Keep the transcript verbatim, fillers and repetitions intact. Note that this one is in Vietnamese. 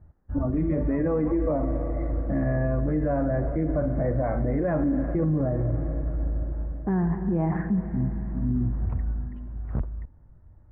Ở cái việc đấy thôi, chứ còn à, bây giờ là cái phần tài sản đấy là bị chiêu người. À dạ. Ừ.